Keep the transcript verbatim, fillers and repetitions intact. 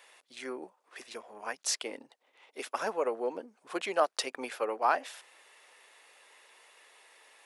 You, with your white skin, if I were a woman, would you not take me for a wife?